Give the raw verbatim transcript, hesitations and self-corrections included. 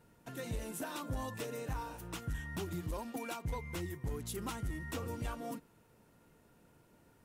Teyenza mwogerera buli lwombulako beyibo kimanyi ntolumya muntu